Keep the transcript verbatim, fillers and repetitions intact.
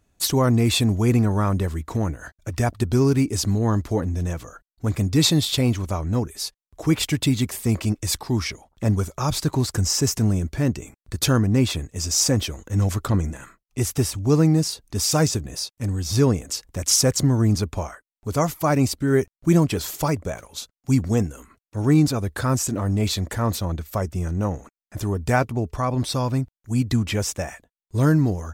To our nation waiting around every corner, adaptability is more important than ever. When conditions change without notice, quick strategic thinking is crucial. And with obstacles consistently impending, determination is essential in overcoming them. It's this willingness, decisiveness, and resilience that sets Marines apart. With our fighting spirit, we don't just fight battles, we win them. Marines are the constant our nation counts on to fight the unknown. And through adaptable problem solving, we do just that. Learn more